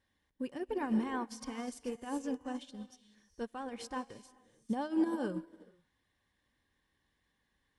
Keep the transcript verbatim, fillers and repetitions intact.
We open our mouths to ask a thousand questions, but Father, stop us. No, no.